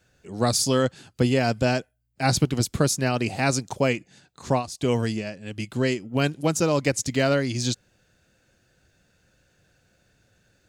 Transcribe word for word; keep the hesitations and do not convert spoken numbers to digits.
wrestler. But yeah, that aspect of his personality hasn't quite crossed over yet, and it'd be great when once that all gets together. He's just